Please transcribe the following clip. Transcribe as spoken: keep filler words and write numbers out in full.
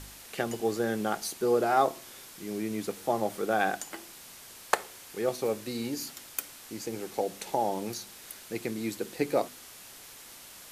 chemicals in and not spill it out. You know, we didn't use a funnel for that. We also have these. These things are called tongs. They can be used to pick up